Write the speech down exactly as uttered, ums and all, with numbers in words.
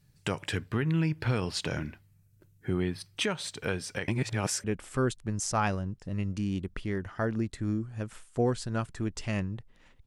Doctor Brinley Pearlstone, who is just as had at first been silent, and indeed appeared hardly to have force enough to attend,